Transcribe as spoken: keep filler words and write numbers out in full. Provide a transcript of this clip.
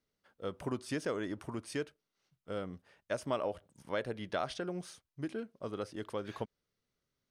äh, produzierst ja oder ihr produziert ähm, erstmal auch weiter die Darstellungsmittel, also dass ihr quasi kommt